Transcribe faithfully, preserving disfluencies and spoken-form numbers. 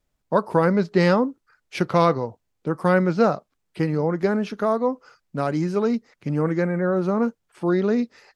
Our crime is down. Chicago, their crime is up. Can you own a gun in Chicago? Not easily. Can you own a gun in Arizona? Freely.